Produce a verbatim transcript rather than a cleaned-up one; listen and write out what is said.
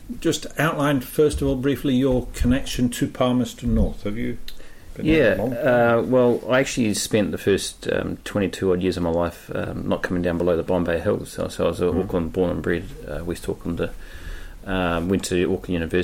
Just outline, first of all, briefly, your connection to Palmerston North. Have you been Yeah, uh, well, I actually spent the first um, twenty-two odd years of my life um, not coming down below the Bombay Hills. So, so I was mm. Auckland, born and bred, uh, West Aucklander. Um, went to Auckland University.